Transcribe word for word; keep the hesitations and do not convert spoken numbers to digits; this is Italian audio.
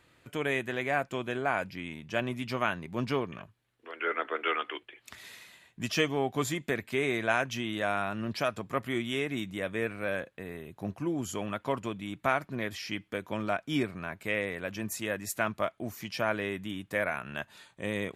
Direttore delegato dell'A G I, Gianni Di Giovanni, buongiorno. Buongiorno, buongiorno a tutti. Dicevo così perché l'A G I ha annunciato proprio ieri di aver eh, concluso un accordo di partnership con la I R N A, che è l'agenzia di stampa ufficiale di Teheran. Eh,